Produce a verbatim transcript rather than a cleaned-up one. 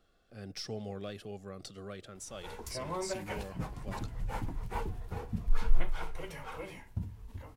and throw more light over onto the right hand side. Come so on, see more what. Put it down, put it here.